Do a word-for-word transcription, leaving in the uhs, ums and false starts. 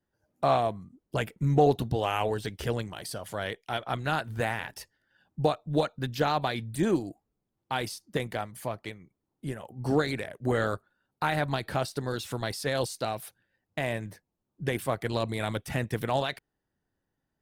um, like multiple hours and killing myself, right? I, I'm not that. But what the job I do, I think I'm fucking, you know, great at, where I have my customers for my sales stuff and they fucking love me and I'm attentive and all that.